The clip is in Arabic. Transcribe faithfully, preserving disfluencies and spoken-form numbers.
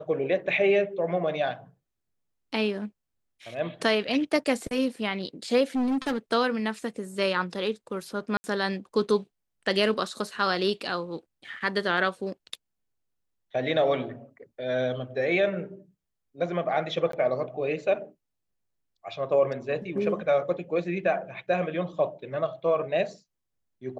كله اللي هي التحيات عموما يعني. ايوه تمام. طيب انت كسيف يعني شايف ان انت بتطور من نفسك ازاي؟ عن طريق كورسات مثلا، كتب، تجارب اشخاص حواليك او حد تعرفه؟ خليني اقول لك آه مبدئيا لازم ابقى عندي شبكه علاقات كويسه عشان اطور من ذاتي، وشبكه العلاقات الكويسه دي تحتها مليون خط، ان انا اختار ناس يكون